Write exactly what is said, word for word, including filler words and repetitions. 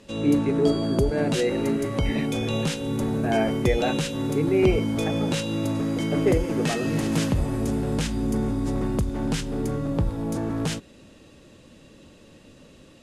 di tidur tiduran deh ini. Nah kelah ini apa? Oke ini juga malamnya.